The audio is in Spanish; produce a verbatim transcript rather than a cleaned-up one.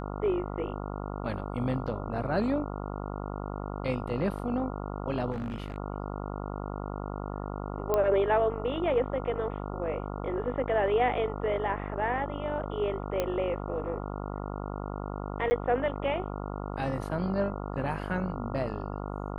Sí, sí. Bueno, inventó la radio, el teléfono o la bombilla. Bueno, y la bombilla yo sé que no fue. Entonces se quedaría entre la radio y el teléfono. ¿Alexander qué? Alexander Graham Bell.